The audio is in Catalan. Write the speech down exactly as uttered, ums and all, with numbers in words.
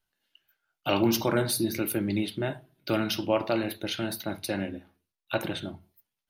Alguns corrents dins del feminisme donen suport a les persones transgènere, altres no.